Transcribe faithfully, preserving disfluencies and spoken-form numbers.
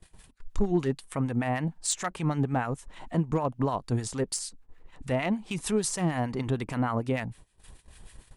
pulled it from the man, struck him on the mouth, and brought blood to his lips. Then he threw sand into the canal again.